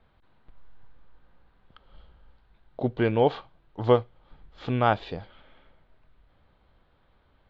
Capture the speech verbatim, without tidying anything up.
куплинов в фнафе